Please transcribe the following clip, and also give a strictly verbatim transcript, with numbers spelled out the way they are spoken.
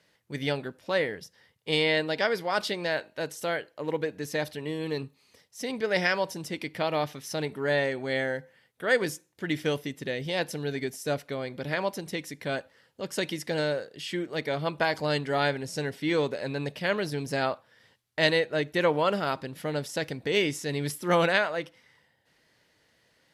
with younger players. And like I was watching that that start a little bit this afternoon and seeing Billy Hamilton take a cut off of Sonny Gray, where Gray was pretty filthy today. He had some really good stuff going, but Hamilton takes a cut. Looks like he's going to shoot like a humpback line drive in a center field, and then the camera zooms out, and it like did a one-hop in front of second base, and he was thrown out. Like,